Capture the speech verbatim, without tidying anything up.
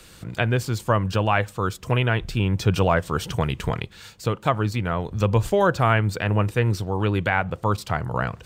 And this is from July first, twenty nineteen to July first, twenty twenty. So it covers, you know, the before times and when things were really bad the first time around.